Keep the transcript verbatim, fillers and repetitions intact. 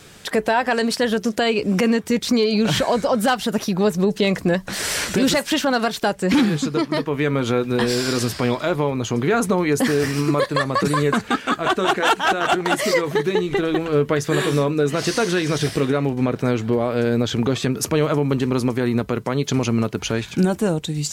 Tak, ale myślę, że tutaj genetycznie już od, od zawsze taki głos był piękny. To już jak przyszła na warsztaty. Jeszcze dopowiemy, że razem z panią Ewą, naszą gwiazdą, jest Martyna Matoliniec, aktorka Teatru Miejskiego w Gdyni, którą państwo na pewno znacie także i z naszych programów, bo Martyna już była naszym gościem. Z panią Ewą będziemy rozmawiali na per pani, czy możemy na ty przejść? Na ty, oczywiście.